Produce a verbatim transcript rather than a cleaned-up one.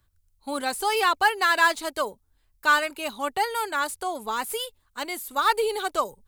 હું રસોઈયા પર નારાજ હતો કારણ કે હોટલનો નાસ્તો વાસી અને સ્વાદહીન હતો.